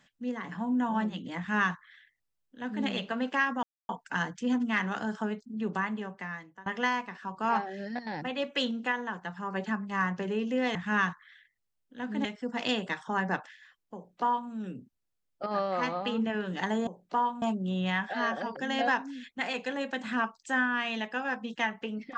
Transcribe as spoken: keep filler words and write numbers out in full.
มีหลายห้องนอนอย่างเงี้ยค่ะแล้วอืมคุณนายเอกก็ไม่กล้าบอกอ่าที่ทำงานว่าเออเขาอยู่บ้านเดียวกันตอนแรกๆอ่ะเขาก็อ่าไม่ได้ปิ๊งกันหรอกแต่พอไปทำงานไปเรื่อยๆอะค่ะแล้วอืมคุณนายคือพระเอกอะคอยแบบปกป้องเแบบแพทย์ปีออหนึ่งอะไรปกป้องอย่างเงี้ยเออค่ะเขาก็เลยเอแบบอ นางเอกก็เลยประทับใจแล้วก็แบบมีการปิ๊ง